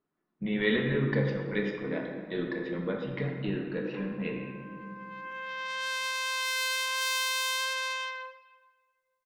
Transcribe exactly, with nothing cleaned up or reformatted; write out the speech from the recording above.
Niveles de educación preescolar: educación básica y educación media.